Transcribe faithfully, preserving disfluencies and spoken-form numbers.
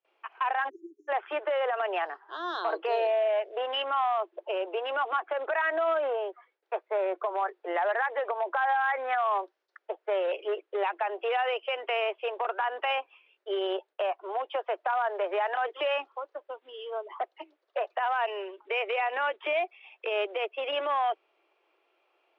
Arrancamos a las siete de la mañana, ah, porque okay. vinimos eh, vinimos más temprano y este como la verdad que como cada año este la cantidad de gente es importante y eh, muchos estaban desde anoche, estaban desde anoche, eh, decidimos